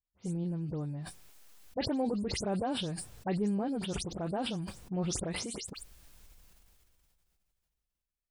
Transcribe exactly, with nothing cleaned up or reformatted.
в семейном доме. Это могут быть продажи. Один менеджер по продажам может просить